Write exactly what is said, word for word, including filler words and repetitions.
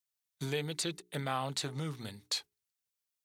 limited amount of movement.